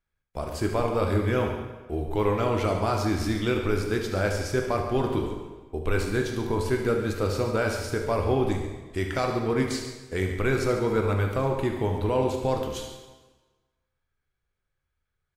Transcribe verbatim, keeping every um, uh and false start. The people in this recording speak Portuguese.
Participaram da reunião o coronel Jamase Ziegler, presidente da S C Par Porto, o presidente do Conselho de Administração da S C Par Holding, Ricardo Moritz, empresa governamental que controla os portos.